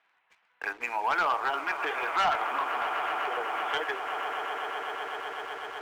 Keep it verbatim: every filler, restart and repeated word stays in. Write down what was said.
el mismo valor. Realmente es raro, ¿no?